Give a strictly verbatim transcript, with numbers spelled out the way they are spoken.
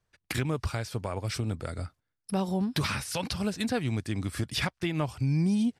Grimme-Preis für Barbara Schöneberger. Warum? Du hast so ein tolles Interview mit dem geführt. Ich habe den noch nie